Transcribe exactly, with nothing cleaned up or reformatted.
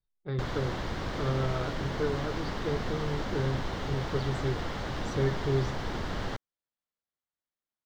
É, então, ah, Interlagos é, tem, é, como eu posso dizer, certos